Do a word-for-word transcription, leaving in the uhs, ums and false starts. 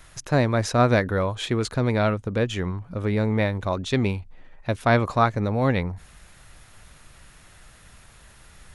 Last time I saw that girl, she was coming out of the bedroom of a young man called Jimmy at five o'clock in the morning.